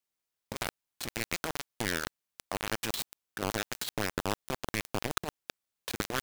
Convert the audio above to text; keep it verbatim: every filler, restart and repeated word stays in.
here, I want to just go back to where all the way back to where